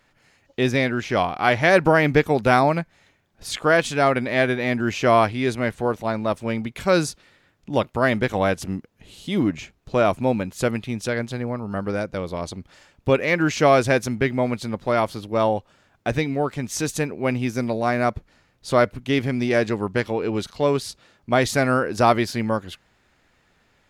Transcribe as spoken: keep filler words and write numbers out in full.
is Andrew Shaw. I had Brian Bickle down, scratched it out, and added Andrew Shaw. He is my fourth line left wing because, look, Brian Bickle had some huge playoff moments. seventeen seconds, anyone remember that? That was awesome. But Andrew Shaw has had some big moments in the playoffs as well. I think more consistent when he's in the lineup, so I gave him the edge over Bickle. It was close. My center is obviously Marcus